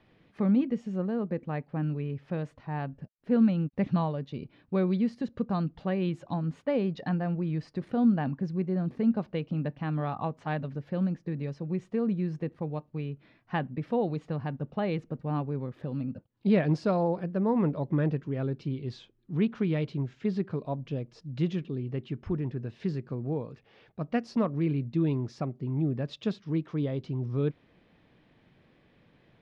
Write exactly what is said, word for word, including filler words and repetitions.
For me, this is a little bit like when we first had filming technology, where we used to put on plays on stage and then we used to film them because we didn't think of taking the camera outside of the filming studio. So we still used it for what we had before. We still had the plays, but while we were filming them. Yeah, and so at the moment, augmented reality is recreating physical objects digitally that you put into the physical world. But that's not really doing something new. That's just recreating virtual